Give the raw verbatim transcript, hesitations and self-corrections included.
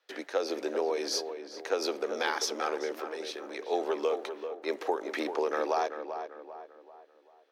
Because of the noise, because of the mass amount of information, we overlook the important people in our lives.